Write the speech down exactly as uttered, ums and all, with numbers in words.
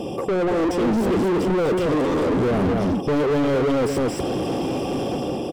core launches, you can work on it. Yeah. When it, when it, when it's